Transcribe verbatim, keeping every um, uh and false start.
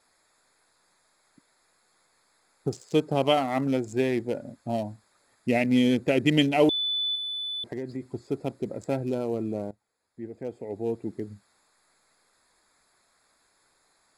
قصّتها بقى عاملة إزاي بقى؟ آه، يعني تقديم الأول الحاجات دي قصّتها بتبقى سهلة والّا بيبقى فيها صعوبات وكده؟